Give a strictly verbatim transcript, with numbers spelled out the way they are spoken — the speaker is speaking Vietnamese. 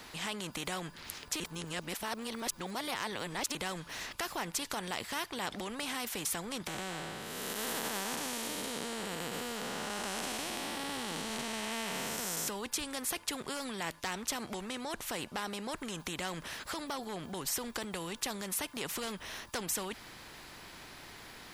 hai nghìn tỷ đồng. Chi nhìn biện pháp nghiên mất đúng bất lệ ăn ở nát tỷ đồng. Các khoản chi còn lại khác là bốn mươi hai phẩy sáu nghìn tỷ. Số chi ngân sách trung ương là tám trăm bốn mươi mốt phẩy ba mươi mốt nghìn tỷ đồng, không bao gồm bổ sung cân đối cho ngân sách địa phương. Tổng số